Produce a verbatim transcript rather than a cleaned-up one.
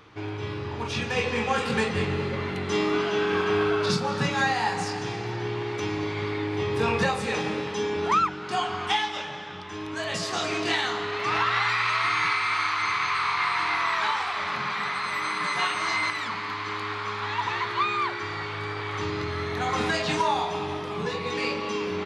I want you to make me one commitment. Just one thing I ask. Philadelphia, don't ever let us slow you down. Because I believe in you. And I want to thank you all.